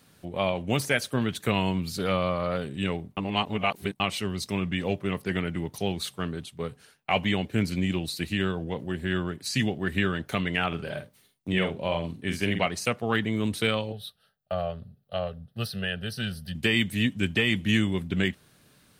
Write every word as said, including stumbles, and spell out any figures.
uh, once that scrimmage comes, uh, you know, I'm not, not, not sure if it's going to be open or if they're going to do a closed scrimmage, but I'll be on pins and needles to hear what we're hearing, see what we're hearing coming out of that. You know, um, is anybody separating themselves? Um, uh, listen, man, this is the debut, the debut of Demetrius